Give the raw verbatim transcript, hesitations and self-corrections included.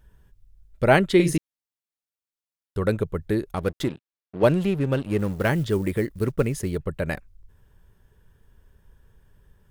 Franchise தொடங்கப்பட்டு அவற்றில் only Vimal எனும் பிராண்ட் ஜவுளிகள் விற்பனை செய்யப்பட்டன.